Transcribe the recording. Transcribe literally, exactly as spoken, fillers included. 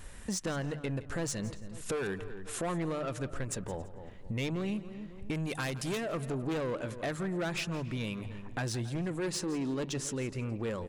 is done in the present, third, formula of the principle, namely, in the idea of the will of every rational being as a universally legislating will.